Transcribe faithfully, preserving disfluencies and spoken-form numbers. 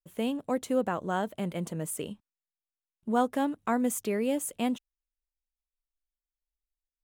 thing or two about love and intimacy. Welcome, our mysterious and